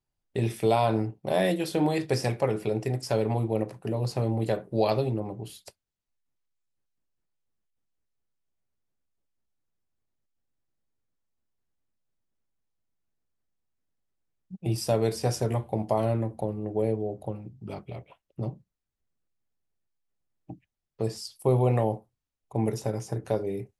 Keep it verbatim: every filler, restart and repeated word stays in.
El flan. Ay, yo soy muy especial para el flan. Tiene que saber muy bueno porque luego sabe muy aguado y no me gusta. Y saber si hacerlo con pan o con huevo o con bla, bla, bla, ¿no? Pues fue bueno conversar acerca de